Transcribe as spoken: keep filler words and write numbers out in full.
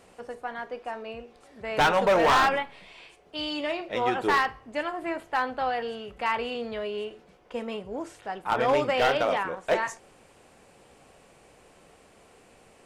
Yo soy fanática mil de Está number one. Y no importa, o sea, yo no sé si es tanto el cariño y que me gusta el flow de ella. O sea,